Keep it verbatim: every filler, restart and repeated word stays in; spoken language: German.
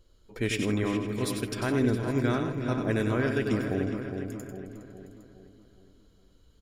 Die Europäische Union, Großbritannien und Ungarn haben eine neue Regierung.